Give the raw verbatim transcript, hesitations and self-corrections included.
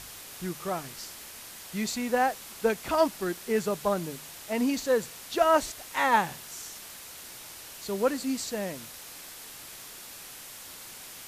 through Christ. You see that? The comfort is abundant. And he says, just as. So what is he saying?